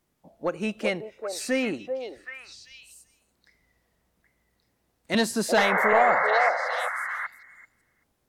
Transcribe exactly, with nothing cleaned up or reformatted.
what he can see. And it's the same for us.